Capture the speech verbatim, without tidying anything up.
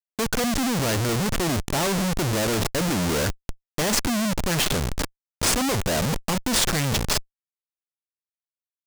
will come to the writer literally thousands of letters every year, asking him questions, some of them of the strangest.